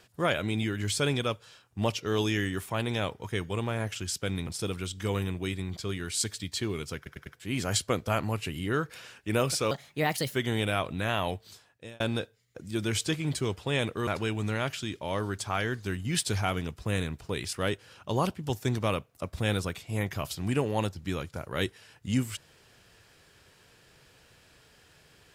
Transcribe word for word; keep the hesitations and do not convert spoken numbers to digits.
Right. I mean, you're you're setting it up much earlier. You're finding out, okay, what am I actually spending, instead of just going and waiting until you're sixty-two and it's like, geez, I spent that much a year, you know? So you're actually figuring it out now, and they're sticking to a plan early. That way, when they actually are retired, they're used to having a plan in place, right? A lot of people think about a, a plan as like handcuffs, and we don't want it to be like that, right? You've